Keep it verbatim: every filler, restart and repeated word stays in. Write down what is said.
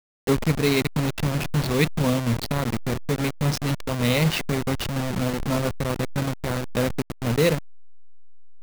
eu quebrei ele quando eu tinha acho, uns oito anos, sabe? Foi meio que um acidente doméstico, eu bati na, na, na lateral da cama, que era feita de madeira.